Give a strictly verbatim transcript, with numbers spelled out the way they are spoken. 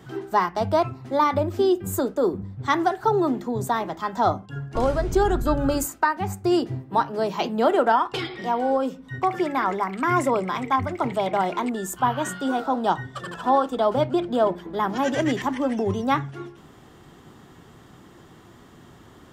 Và cái kết là đến khi xử tử, hắn vẫn không ngừng thù dai và than thở: tôi vẫn chưa được dùng mì spaghetti, mọi người hãy nhớ điều đó. Eo ơi, có khi nào làm ma rồi mà anh ta vẫn còn về đòi ăn mì spaghetti hay không nhở? Thôi thì đầu bếp biết điều, làm ngay đĩa mì thắp hương bù đi nhá.